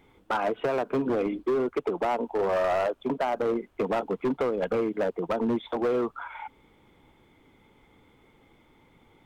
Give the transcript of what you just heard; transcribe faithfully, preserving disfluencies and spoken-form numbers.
Tại sẽ là cái người đưa cái tiểu bang của chúng ta đây, tiểu bang của chúng tôi ở đây là tiểu bang New South Wales